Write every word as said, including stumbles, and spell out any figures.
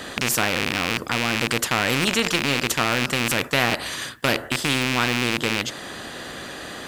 desire, you know, I wanted the guitar. And he did get me a guitar and things like that, but he wanted me to get an education.